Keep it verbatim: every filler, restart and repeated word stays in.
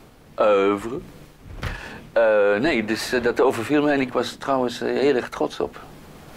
Oeuvre. Uh, nee, dus uh, dat overviel me en ik was trouwens uh, heel erg trots op.